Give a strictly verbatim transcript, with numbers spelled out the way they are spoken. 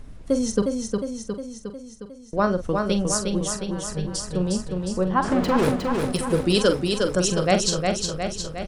This is the this is the this is the this is the this is the wonderful things which to me will happen to you if the beetle beetle does not